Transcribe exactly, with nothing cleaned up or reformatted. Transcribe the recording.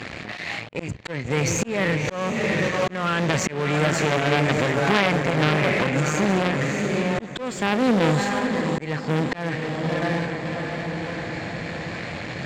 esto es desierto, no anda seguridad ciudadana por el puente, no anda policía, y todos sabemos de las juntadas